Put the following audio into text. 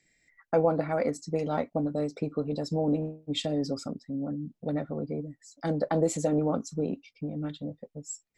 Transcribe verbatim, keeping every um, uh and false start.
I wonder how it is to be like one of those people who does morning shows or something when whenever we do this. And and this is only once a week. Can you imagine if it was